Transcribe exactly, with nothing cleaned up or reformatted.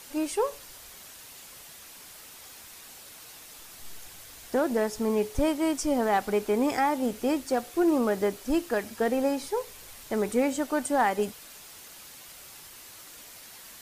મૂકીશું. તો દસ મિનિટ થઈ ગઈ છે. હવે આપણે તેને આ રીતે ચપ્પુની મદદથી કટ કરી લઈશું. તમે જોઈ શકો છો આ રીતે